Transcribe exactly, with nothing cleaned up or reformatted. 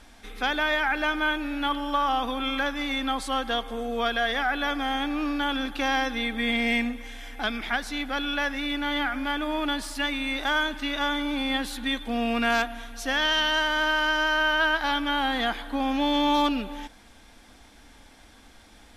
فليعلمن الله الذين صدقوا وليعلمن الكاذبين. أم حسب الذين يعملون السيئات أن يسبقونا ساء ما يحكمون.